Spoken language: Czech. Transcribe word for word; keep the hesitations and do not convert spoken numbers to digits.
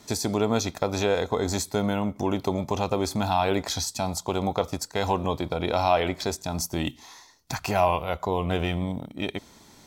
že si budeme říkat, že jako existujeme jenom kvůli tomu pořád, aby jsme hájili křesťansko-demokratické hodnoty tady a hájili křesťanství, tak já jako nevím.